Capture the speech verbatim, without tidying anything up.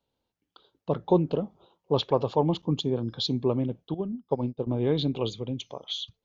Per contra, les plataformes consideren que simplement actuen com a intermediaris entre les diferents parts.